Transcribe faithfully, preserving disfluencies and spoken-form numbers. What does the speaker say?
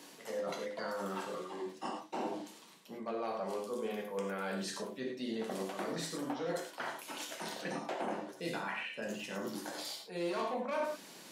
che è napolcana, imballata molto bene con gli scoppiettini che non fanno distruggere e basta, diciamo. E ho comprato